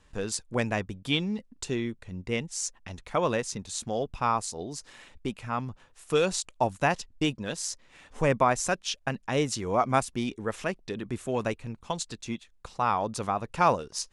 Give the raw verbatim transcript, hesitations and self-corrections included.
when they begin to condense and coalesce into small parcels, become first of that bigness, whereby such an azure must be reflected before they can constitute clouds of other colours.